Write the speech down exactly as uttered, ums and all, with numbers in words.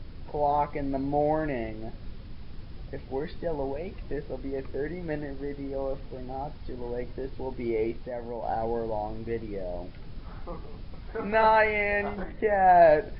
o'clock in the morning. If we're still awake, this will be a thirty minute video. If we're not still awake, this will be a several hour long video. Nyan cat!